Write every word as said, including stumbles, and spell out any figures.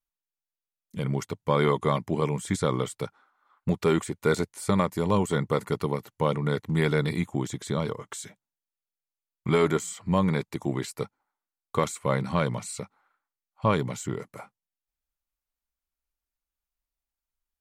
En muista paljoakaan puhelun sisällöstä, mutta yksittäiset sanat ja lauseenpätkät ovat painuneet mieleeni ikuisiksi ajoiksi. Löydös magneettikuvista, kasvain haimassa, haimasyöpä.